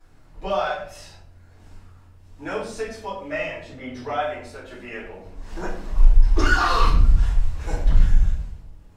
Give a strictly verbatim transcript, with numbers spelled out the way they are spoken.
But no six-foot man should be driving such a vehicle.